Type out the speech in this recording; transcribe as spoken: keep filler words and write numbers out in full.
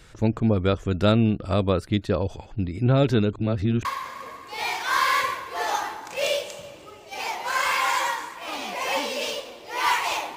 von Kummerberg wird dann, aber es geht ja auch, auch um die Inhalte, ne? Martin, du